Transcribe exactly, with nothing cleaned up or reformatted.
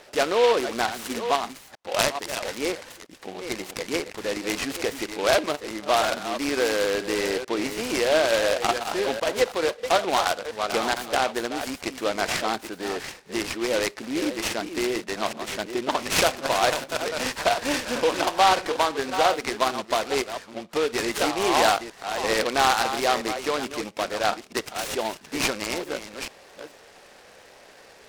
piano et on arrive, il va, poète, l'escalier, il faut monter l'escalier pour arriver jusqu'à ses poèmes, il va nous lire euh, des poésies, hein, accompagné par un noir, qui est un star de la musique, et tu as la chance de, de jouer avec lui, de chanter, de, non, de chanter, non, ne chante pas, hein. On a Marc Vandenzade qui va nous parler un peu de Reggio Emilia, et on a Adrian Vecchioni qui nous parlera des fictions dijonnaises.